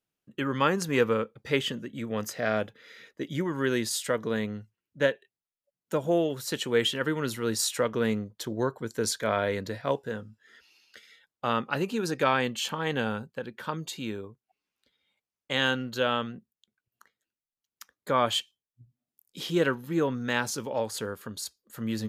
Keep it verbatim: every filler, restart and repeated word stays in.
it reminds me of a, a patient that you once had that you were really struggling, that the whole situation, everyone was really struggling to work with this guy and to help him. Um, I think he was a guy in China that had come to you, and um, gosh, he had a real massive ulcer from from using